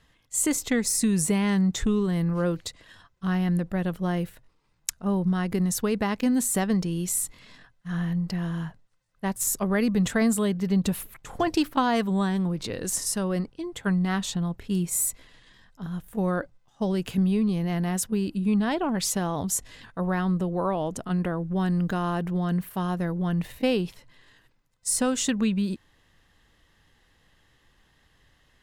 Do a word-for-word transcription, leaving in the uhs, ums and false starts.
Sister Suzanne Tulin wrote, I am the bread of life. Oh, my goodness, way back in the seventies. And uh, that's already been translated into twenty-five languages. So an international piece uh, for Holy Communion. And as we unite ourselves around the world under one God, one Father, one faith, so should we be